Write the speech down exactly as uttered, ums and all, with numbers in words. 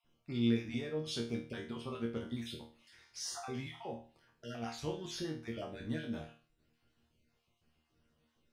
Le dieron setenta y dos horas de permiso. Salió a las once de la mañana.